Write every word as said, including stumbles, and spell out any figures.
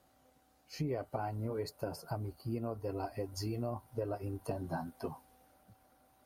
Ŝia panjo estas amikino de la edzino de la intendanto.